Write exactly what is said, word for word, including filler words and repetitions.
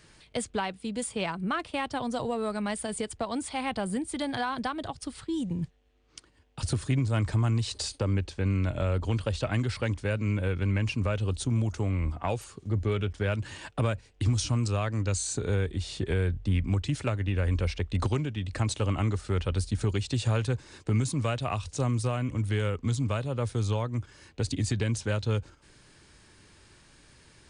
Es bleibt wie bisher. Marc Herter, unser Oberbürgermeister, ist jetzt bei uns. Herr Herter, sind Sie denn da, damit auch zufrieden? Ach, zufrieden sein kann man nicht damit, wenn äh, Grundrechte eingeschränkt werden, äh, wenn Menschen weitere Zumutungen aufgebürdet werden. Aber ich muss schon sagen, dass äh, ich äh, die Motivlage, die dahinter steckt, die Gründe, die die Kanzlerin angeführt hat, dass die für richtig halte. Wir müssen weiter achtsam sein und wir müssen weiter dafür sorgen, dass die Inzidenzwerte